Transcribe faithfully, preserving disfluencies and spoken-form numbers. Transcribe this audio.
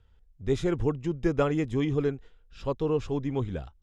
দেশের ভোটযুদ্ধে দাঁড়িয়ে জয়ী হলেন সতেরো সৌদি মহিলা